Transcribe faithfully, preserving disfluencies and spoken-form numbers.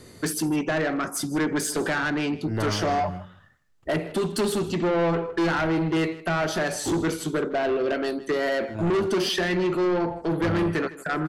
questi militari ammazzi pure questo cane in tutto no. ciò. È tutto su tipo la vendetta, cioè super super bello, veramente no. molto scenico. Ovviamente non sta